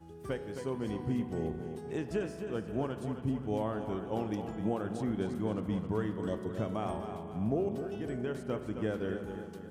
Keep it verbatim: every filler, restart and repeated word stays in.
affected so many people. It's just like one or two people aren't the only one or two that's going to be brave enough to come out. More getting their stuff together.